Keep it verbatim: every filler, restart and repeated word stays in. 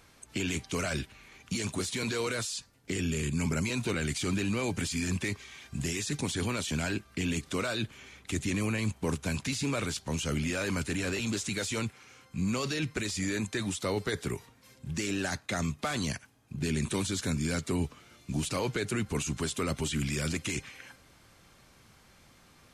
electoral. Y en cuestión de horas, el eh, nombramiento, la elección del nuevo presidente de ese Consejo Nacional Electoral, que tiene una importantísima responsabilidad en materia de investigación, no del presidente Gustavo Petro, de la campaña del entonces candidato Gustavo Petro, y por supuesto la posibilidad de que